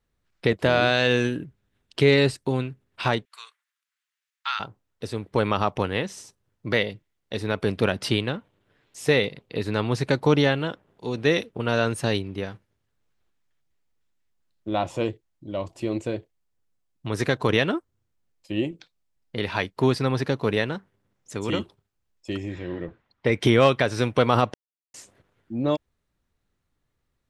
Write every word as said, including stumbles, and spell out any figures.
¿Qué Ok. tal? ¿Qué es un haiku? A. Es un poema japonés. B. Es una pintura china. C. Es una música coreana. O D. Una danza india. La C, la opción C. ¿Música coreana? ¿Sí? ¿El haiku es una música coreana? ¿Seguro? Sí, sí, sí, seguro. Te equivocas, es un poema japonés. No.